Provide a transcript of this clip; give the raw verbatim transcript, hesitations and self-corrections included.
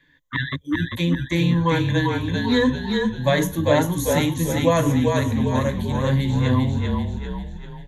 Quem tem uma graninha vai estudar no centro de Guarulhos, né, que eu moro aqui na região